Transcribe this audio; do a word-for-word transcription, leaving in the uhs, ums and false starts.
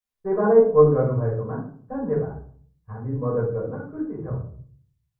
सेवालाई फोन गर्नुभएकोमा धन्यवाद। हामी मद्दत गर्न खुसी छौँ।